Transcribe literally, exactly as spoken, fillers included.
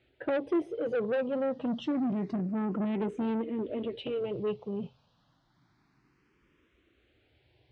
Cultus is a regular contributor to Vogue magazine and Entertainment Weekly.